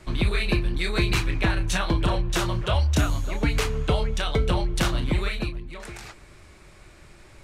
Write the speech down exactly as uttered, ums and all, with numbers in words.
You ain't even, you ain't even gotta tell them, don't tell them, don't tell them. You ain't even, don't tell them, don't tell them. You ain't even, you ain't